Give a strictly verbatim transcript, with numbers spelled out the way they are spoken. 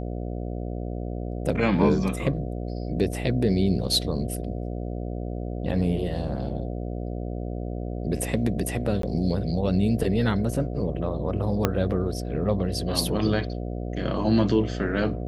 طب فاهم قصدك اه. بتحب بتحب مين اصلا في ال- يعني آه، بتحب بتحب م- مغنيين تانيين عامة، ولا ولا هو الرابرز الرابرز بس ولا؟ أقول لك، هما دول في الراب.